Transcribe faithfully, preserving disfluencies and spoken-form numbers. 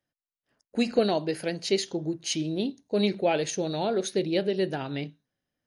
Qui conobbe Francesco Guccini, con il quale suonò all'Osteria delle Dame.